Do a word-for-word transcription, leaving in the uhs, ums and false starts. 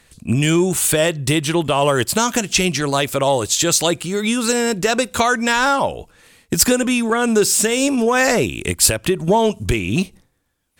new Fed digital dollar. It's not going to change your life at all. It's just like you're using a debit card now. It's going to be run the same way, except it won't be.